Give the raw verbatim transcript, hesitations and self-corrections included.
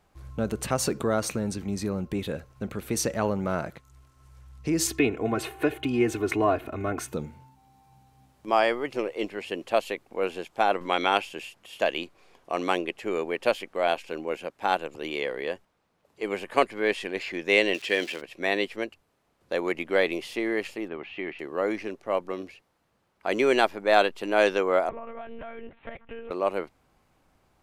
know the tussock grasslands of New Zealand better than Professor Alan Mark. He has spent almost fifty years of his life amongst them. My original interest in tussock was as part of my master's study on Mangatua, where tussock grassland was a part of the area. It was a controversial issue then in terms of its management. They were degrading seriously, there were serious erosion problems. I knew enough about it to know there were a lot of unknown factors, a lot of